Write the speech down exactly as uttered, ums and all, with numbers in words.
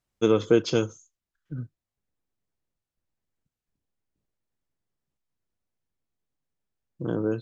de las fechas. A ver.